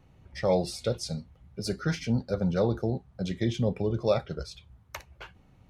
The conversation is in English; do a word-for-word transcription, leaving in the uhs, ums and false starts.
Charles Stetson is a Christian evangelical educational political activist.